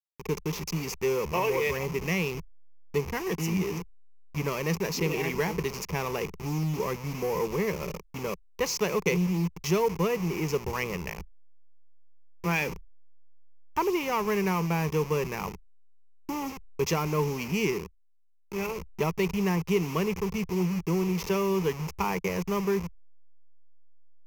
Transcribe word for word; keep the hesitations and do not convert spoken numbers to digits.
because Pusha T is still a oh, more yeah. branded name than Currency mm-hmm. is. You know, and that's not shaming yeah. any rapper. It's just kind of like, who are you more aware of? You know, that's just like, okay, mm-hmm. Joe Budden is a brand now. Right. How many of y'all running out and buying Joe Budden album? Hmm. But y'all know who he is. You know? Y'all think he not getting money from people when he's doing these shows or these podcast numbers?